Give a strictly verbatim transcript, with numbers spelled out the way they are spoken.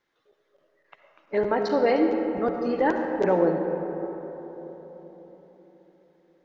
El matxo vell no tira però ho entén.